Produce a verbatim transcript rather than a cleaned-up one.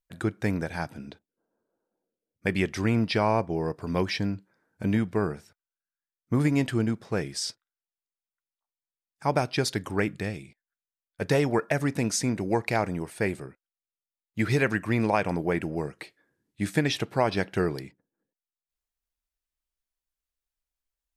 a good thing that happened. Maybe a dream job or a promotion, a new birth, moving into a new place. How about just a great day? A day where everything seemed to work out in your favor. You hit every green light on the way to work. You finished a project early.